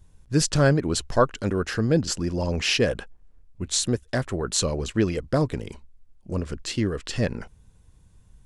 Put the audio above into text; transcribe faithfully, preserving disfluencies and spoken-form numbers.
This time it was parked under a tremendously long shed, which Smith afterward saw was really a balcony, one of a tier of ten.